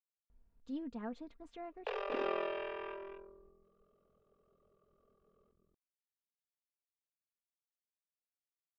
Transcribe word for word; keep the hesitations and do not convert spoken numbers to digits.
Do you doubt it, Mister Egerton?